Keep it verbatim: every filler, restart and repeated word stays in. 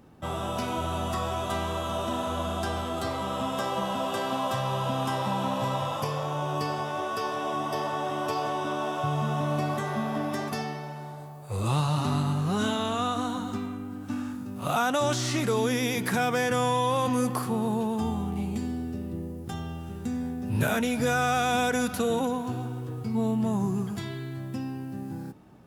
あの白い壁の向こうに何があると思う？